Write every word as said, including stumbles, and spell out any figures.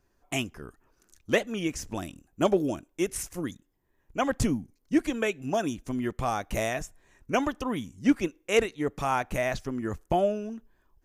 Anchor. Let me explain. Number one, it's free. Number two, you can make money from your podcast. Number three, you can edit your podcast from your phone